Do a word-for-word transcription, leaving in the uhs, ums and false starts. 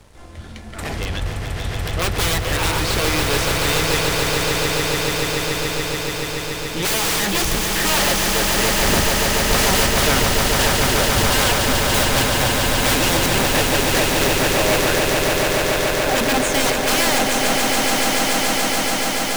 Damn it. Okay, I need to show you this amazing... Yeah, this is I can see it.